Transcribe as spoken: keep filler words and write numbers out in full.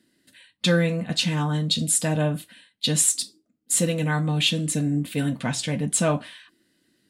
during a challenge instead of just sitting in our emotions and feeling frustrated. So